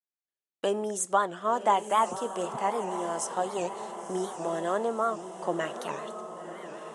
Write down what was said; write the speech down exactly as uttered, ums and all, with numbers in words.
به میزبانها در درک بهتر نیازهای میهمانان ما کمک کرد.